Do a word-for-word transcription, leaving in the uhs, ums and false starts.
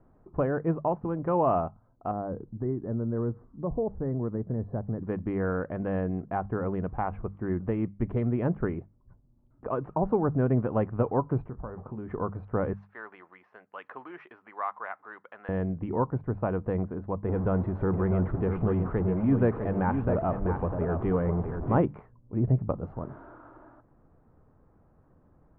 player is also in Goa. Uh, they and then there was the whole thing where they finished second at Vidbeer, and then after Alina Pash withdrew, they became the entry. It's also worth noting that like the orchestra part of Kalush Orchestra is fairly recent. Like Kalush is the rock rap group, and then the orchestra side of things is what they have done to sort of bring in traditional Ukrainian music and match that up with what they are doing. Mike, what do you think about this one?